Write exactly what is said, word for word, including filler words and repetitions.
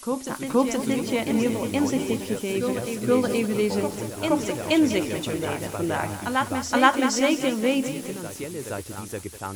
Ik hoop dat, ik hoop dat dit je in ieder geval inzicht heeft gegeven. Ik wilde even deze korte inzicht met je delen vandaag. En laat mij zeker weten.